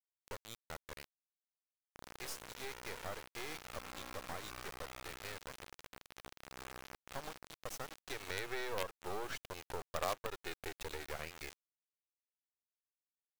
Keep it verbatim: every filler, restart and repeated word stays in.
کمی نہ کریں، اس لیے کہ ہر ایک اپنی کمائی کے بدلے میں ہم ان کی پسند کے میوے اور گوشت ان کو برابر دیتے چلے جائیں گے۔